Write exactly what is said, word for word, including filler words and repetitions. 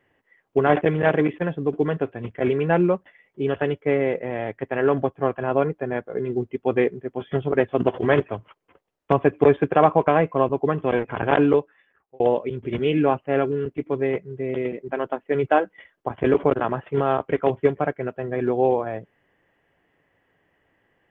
Una vez termine la revisión, esos documentos tenéis que eliminarlos y no tenéis que, eh, que tenerlos en vuestro ordenador ni tener ningún tipo de, de posición sobre esos documentos. Entonces, todo ese trabajo que hagáis con los documentos, de descargarlos o imprimirlos, hacer algún tipo de, de, de anotación y tal, pues hacerlo con la máxima precaución para que no tengáis luego... Eh,